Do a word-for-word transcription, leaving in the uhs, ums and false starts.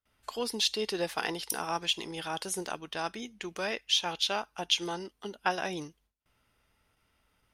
Großen Städte der Vereinigten Arabischen Emirate sind Abu Dhabi, Dubai, Schardscha, Adschman und Al Ain.